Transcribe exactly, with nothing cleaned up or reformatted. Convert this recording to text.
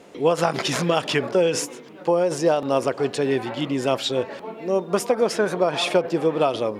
Łazanki z makiem to jest poezja na zakończenie Wigilii zawsze. No bez tego sobie chyba świąt nie wyobrażam.